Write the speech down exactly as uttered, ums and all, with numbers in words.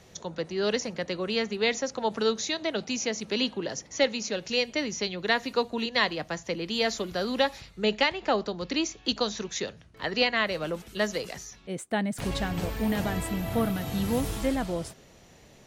competidores en categorías diversas como producción de noticias y películas, servicio al cliente, diseño gráfico, culinaria, pastelería, soldadura, mecánica automotriz y construcción. Adriana Arévalo, Las Vegas. Están escuchando un avance informativo de La Voz.